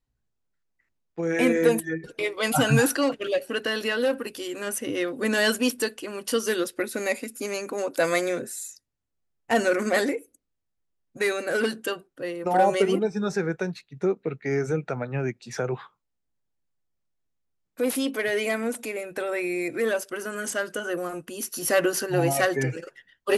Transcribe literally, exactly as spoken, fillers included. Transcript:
Pues Entonces, eh, pensando es como por la fruta del diablo, porque no sé, bueno, has visto que muchos de los personajes tienen como tamaños anormales de un adulto eh, no, pero aún promedio. así no se ve tan chiquito porque es del tamaño de Kizaru. Pues sí, pero digamos que dentro de, de las personas altas de One Piece, Kizaru solo Ah, es ok. alto, ¿no? Por